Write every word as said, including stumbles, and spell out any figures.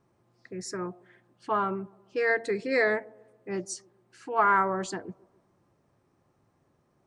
Okay, so from here to here, it's four hours and